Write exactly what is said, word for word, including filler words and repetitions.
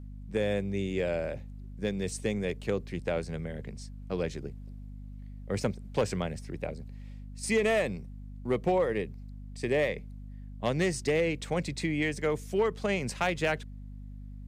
than the uh, than this thing that killed three thousand Americans, allegedly. Or something, plus or minus three thousand. C N N reported today, on this day, twenty-two years ago, four planes hijacked